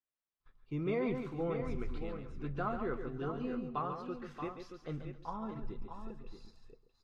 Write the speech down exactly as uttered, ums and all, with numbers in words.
He married Florence McKinnon, the daughter of William Bostwick Phipps and Ogden Phipps.